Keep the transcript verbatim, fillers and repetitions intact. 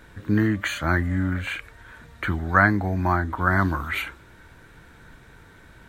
Techniques I use to wrangle my grammars.